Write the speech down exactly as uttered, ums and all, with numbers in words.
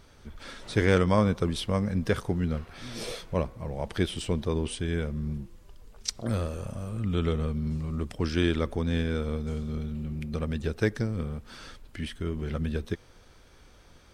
C'est réellement un établissement intercommunal. Voilà. Alors après, se sont adossés euh, euh, le, le, le projet la connaît euh, de, de, de la médiathèque, euh, puisque ben, la médiathèque